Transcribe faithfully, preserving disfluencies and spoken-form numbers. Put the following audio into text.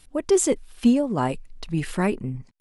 What does it feel like to be frightened?